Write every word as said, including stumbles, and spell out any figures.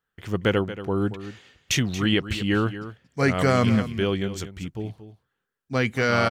of a better word, to reappear. Like um, um, you have billions of people. Like uh,